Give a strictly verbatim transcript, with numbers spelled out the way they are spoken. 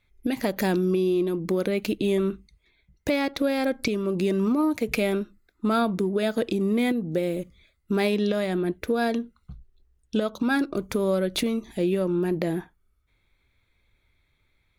me kaka mino bute ki in. Pe atwero timo gin mo keken ma obiweko inen ber ma iloyo ma twal. Lok man oturo cwiny ayom mada.